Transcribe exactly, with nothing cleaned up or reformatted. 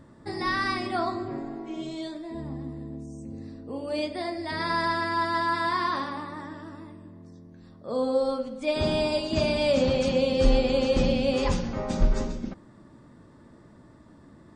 I don't feel us with the light of day.